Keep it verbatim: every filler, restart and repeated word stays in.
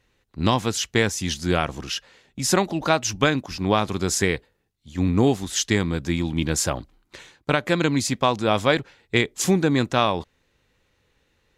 novas espécies de árvores, e serão colocados bancos no adro da Sé e um novo sistema de iluminação. Para a Câmara Municipal de Aveiro é fundamental